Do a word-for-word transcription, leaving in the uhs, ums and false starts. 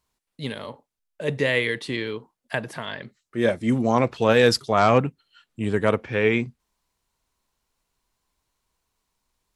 you know, a day or two at a time. But yeah, if you want to play as Cloud, you either got to pay